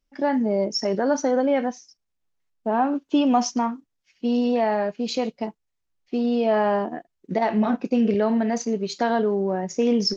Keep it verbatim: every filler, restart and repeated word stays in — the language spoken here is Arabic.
فاكرة ان صيدلة صيدلية بس. تمام، في مصنع، في آه، في شركة، في آه، ده ماركتينج اللي هم الناس اللي بيشتغلوا سيلز